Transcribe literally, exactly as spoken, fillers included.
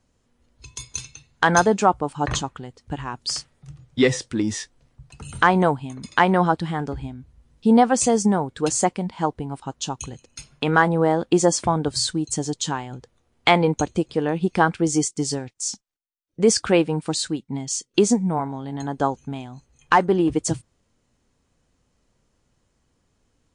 Another drop of hot chocolate, perhaps. Yes, please. I know him. I know how to handle him. He never says no to a second helping of hot chocolate. Emmanuel is as fond of sweets as a child, and in particular he can't resist desserts. This craving for sweetness isn't normal in an adult male. I believe it's a